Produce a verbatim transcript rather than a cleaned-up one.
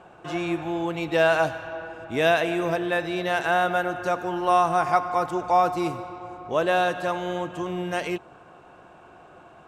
أجيبوا نداءه يا أيها الذين آمنوا اتقوا الله حق تقاته ولا تموتن إلا